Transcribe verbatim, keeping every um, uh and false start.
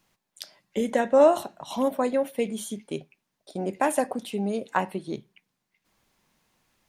Et d'abord renvoyons Félicité, qui n'est pas accoutumée à veiller.